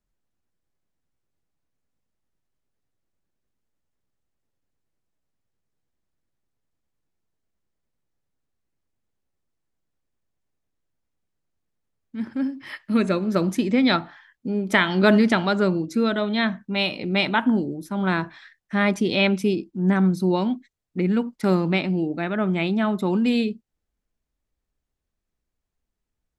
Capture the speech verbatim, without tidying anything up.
Ừ, giống giống chị thế nhở. Ừ, chẳng gần như chẳng bao giờ ngủ trưa đâu nha, mẹ mẹ bắt ngủ xong là hai chị em chị nằm xuống, đến lúc chờ mẹ ngủ cái bắt đầu nháy nhau trốn đi.